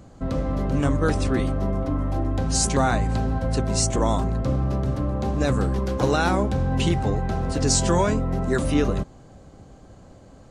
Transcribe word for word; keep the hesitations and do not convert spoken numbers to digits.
Number three. Strive to be strong. Never allow people to destroy your feelings.